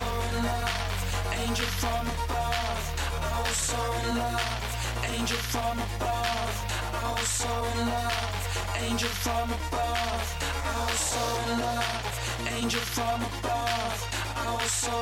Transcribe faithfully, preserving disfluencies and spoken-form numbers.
in love, angel from above. I was so in love, angel from above. I was so in love, angel from above. I was so in love, angel from above. I was so